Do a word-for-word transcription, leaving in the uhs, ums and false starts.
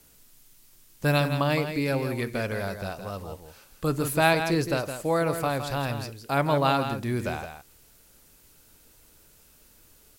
then I might be able to get better at that level. But the fact is that four out of five times, I'm allowed to do that.